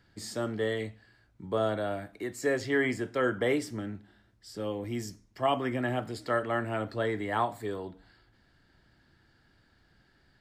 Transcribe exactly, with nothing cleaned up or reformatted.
someday. But uh, it says here he's a third baseman, so he's probably going to have to start learning how to play the outfield.